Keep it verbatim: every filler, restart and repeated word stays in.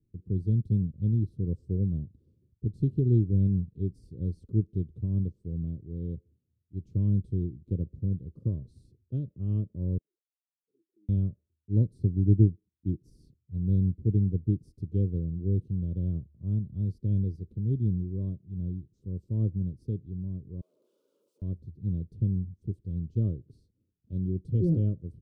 for presenting any sort of format, particularly when it's a scripted kind of format where you're trying to get a point across. That art of out lots of little bits and then putting the bits together and working that out. I understand as a comedian you write, you know, for a five minute set you might write five to, you know, ten, fifteen jokes, and you'll test yeah. out the